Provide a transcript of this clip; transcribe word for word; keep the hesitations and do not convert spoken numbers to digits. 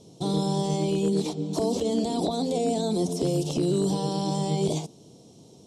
Hoping that one day I'ma take you high.